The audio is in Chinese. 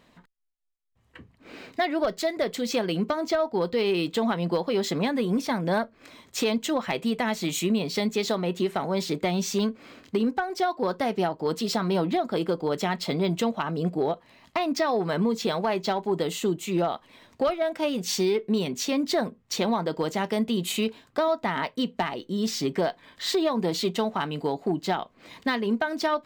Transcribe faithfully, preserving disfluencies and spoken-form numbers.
那如果真的出现邻邦交国，对中华民国会有什么样的影响呢？前驻海地大使徐勉生接受媒体访问时担心，邻邦交国代表国际上没有任何一个国家承认中华民国。按照我们目前外交部的数据哦，国人可以持免签证前往的国家跟地区高达一百一十个，适用的是中华民国护照。那邻邦交